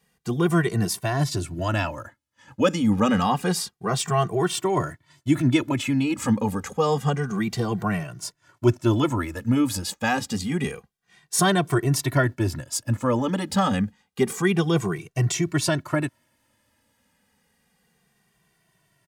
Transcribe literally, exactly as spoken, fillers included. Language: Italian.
delivered in as fast as one hour. Whether you run an office, restaurant, or store, you can get what you need from over twelve hundred retail brands with delivery that moves as fast as you do. Sign up for Instacart Business, and for a limited time, get free delivery and two percent credit.